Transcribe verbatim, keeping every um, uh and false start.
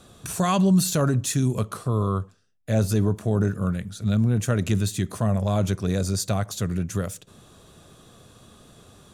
Problems started to occur as they reported earnings. And I'm going to try to give this to you chronologically as the stock started to drift.